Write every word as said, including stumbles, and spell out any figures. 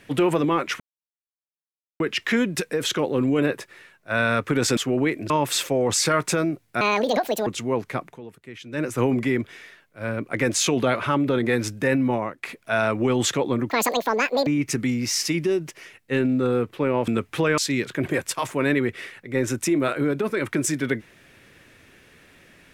Moldova, the match which could, if Scotland win it, uh, put us in. So we're waiting offs for certain. Uh, leading hopefully towards World Cup qualification. Then it's the home game um, against sold out Hampden against Denmark. Uh, will Scotland require something from that? Maybe to be seeded in the playoff? In the playoff, see, it's going to be a tough one anyway against a team who I don't think have conceded a.